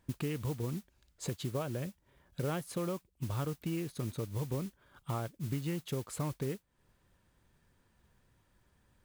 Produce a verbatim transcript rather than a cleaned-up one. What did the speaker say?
ᱜᱚᱢᱠᱮ ᱵᱷᱚᱵᱚᱱ, ᱥᱚᱪᱤᱵᱟᱞᱚᱭ, ᱨᱟᱡᱽ ᱥᱚᱲᱚᱠ, ᱵᱷᱟᱨᱚᱛᱤᱭᱚ ᱥᱚᱝᱥᱚᱫ ᱵᱷᱚᱵᱚᱱ ᱟᱨ ᱵᱤᱡᱚᱭ ᱪᱳᱣᱠ ᱥᱟᱣᱛᱮ